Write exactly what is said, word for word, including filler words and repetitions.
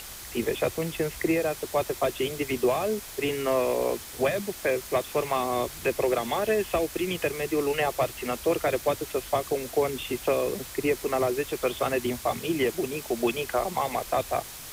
active. Și atunci înscrierea se poate face individual, prin uh, web, pe platforma de programare sau prin intermediul unui aparținător care poate să facă un cont și să înscrie până la zece persoane din familie, bunicul, bunica, mama, tata,